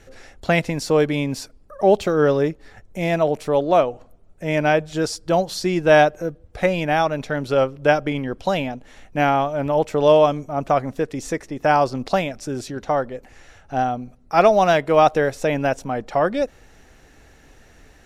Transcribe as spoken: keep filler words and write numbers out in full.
planting soybeans ultra early and ultra low. And I just don't see that uh, paying out in terms of that being your plan. Now, an ultra low, I'm I'm talking fifty, sixty thousand plants is your target. Um, I don't want to go out there saying that's my target.